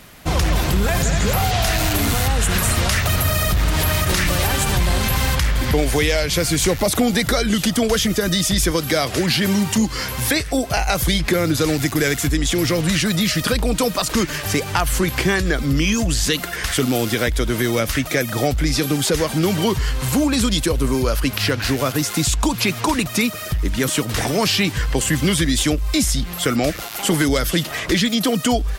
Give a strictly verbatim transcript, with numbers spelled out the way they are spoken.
Let's go! Bon voyage, monsieur. Bon voyage, madame. Bon voyage, ça c'est sûr. Parce qu'on décolle, nous quittons Washington D C, c'est votre gars Roger Moutou, V O A Afrique. Nous allons décoller avec cette émission aujourd'hui, jeudi. Je suis très content parce que c'est African Music, seulement en direct de V O A Afrique. Quel grand plaisir de vous savoir nombreux, vous les auditeurs de V O A Afrique, chaque jour à rester scotchés, connectés et bien sûr branchés pour suivre nos émissions ici seulement sur V O A Afrique. Et j'ai dit tantôt